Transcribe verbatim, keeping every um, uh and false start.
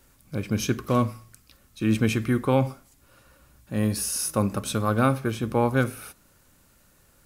Graliśmy szybko, dzieliliśmy się piłką i stąd ta przewaga w pierwszej połowie.